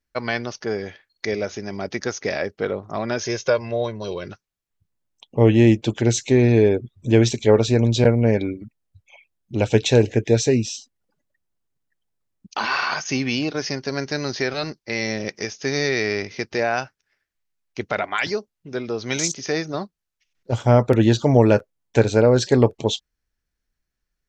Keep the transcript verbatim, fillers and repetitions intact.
menos que, que las cinemáticas que hay, pero aún así está muy, muy bueno. Oye, ¿y tú crees que ya viste que ahora sí anunciaron el, la fecha del G T A seis? Ah, sí, vi, recientemente anunciaron eh, este G T A que para mayo del dos mil veintiséis, ¿no? Ajá, pero ya es como la tercera vez que lo pos...